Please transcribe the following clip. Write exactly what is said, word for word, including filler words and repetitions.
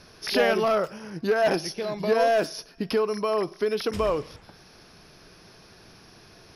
Chandler! Yes! Did you kill them both? Yes! He killed them both. Finish them both.